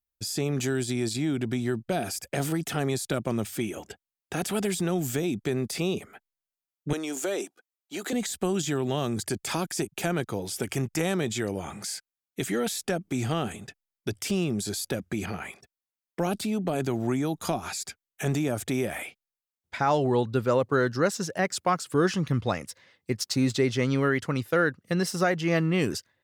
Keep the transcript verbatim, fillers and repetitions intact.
The same jersey as you to be your best every time you step on the field. That's why there's no vape in team. When you vape, you can expose your lungs to toxic chemicals that can damage your lungs. If you're a step behind, the team's a step behind. Brought to you by The Real Cost and the F D A. Palworld developer addresses Xbox version complaints. It's Tuesday, January twenty-third, and this is I G N News.